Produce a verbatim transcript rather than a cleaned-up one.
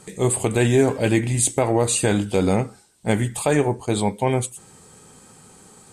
offre d'ailleurs à l'église paroissiale d'Allin un vitrail représentant l'institution.